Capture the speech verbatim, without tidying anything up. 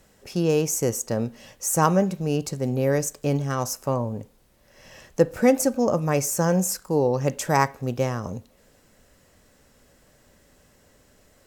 P A system summoned me to the nearest in-house phone. The principal of my son's school had tracked me down.